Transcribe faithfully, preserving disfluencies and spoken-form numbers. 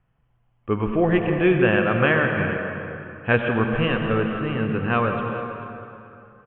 But before he can do that, America has to repent of its sins and how it's